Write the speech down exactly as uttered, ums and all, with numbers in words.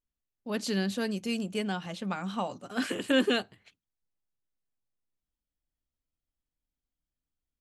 我只能说你对于你电脑还是蛮好的。